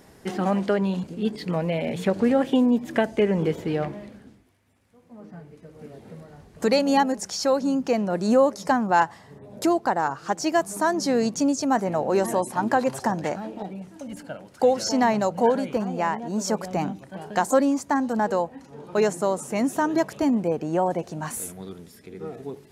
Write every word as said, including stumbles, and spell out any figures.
本当にいつもね、食料品に使ってるんですよ。プレミアム付き商品券の利用期間は今日からはちがつさんじゅういちにちまでのおよそさんかげつかんで、甲府市内の小売店や飲食店、ガソリンスタンドなどおよそせんさんびゃくてんで利用できます。